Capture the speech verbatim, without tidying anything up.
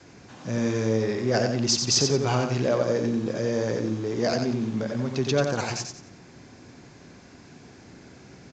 يعني بسبب هذه يعني المنتجات راح